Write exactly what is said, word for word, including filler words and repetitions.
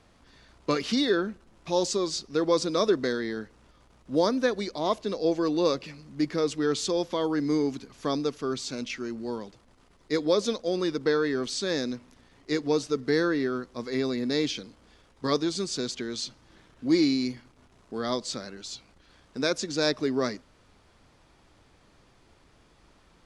But here, Paul says there was another barrier, one that we often overlook because we are so far removed from the first century world. It wasn't only the barrier of sin, it was the barrier of alienation. Brothers and sisters, we were outsiders. And that's exactly right.